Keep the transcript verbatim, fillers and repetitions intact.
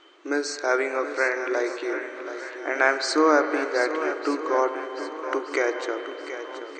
Miss having a friend like you, and I'm so happy that you two got to catch up.